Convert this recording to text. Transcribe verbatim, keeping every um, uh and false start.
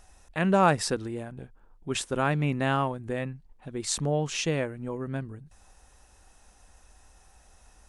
"And I," said Leander, "wish that I may now and then have a small share in your remembrance."